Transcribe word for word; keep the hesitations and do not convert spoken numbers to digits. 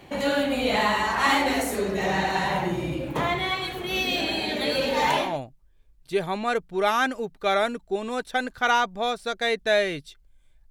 الدنيا أنا सुधारी जे हमर पुरान उपकरण कोनो क्षण खराब भऽ सकैत अछि।